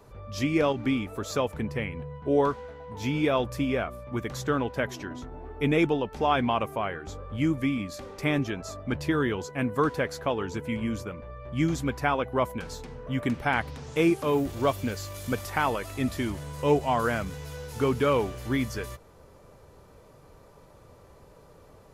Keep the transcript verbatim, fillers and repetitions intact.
G L B for self-contained, or G L T F with external textures. Enable apply modifiers, U Vs, tangents, materials, and vertex colors if you use them. Use metallic roughness. You can pack A O roughness metallic into O R M. Godot reads it.